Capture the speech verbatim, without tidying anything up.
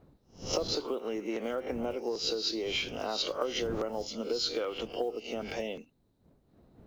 Subsequently, the American Medical Association asked R J Reynolds Nabisco to pull the campaign.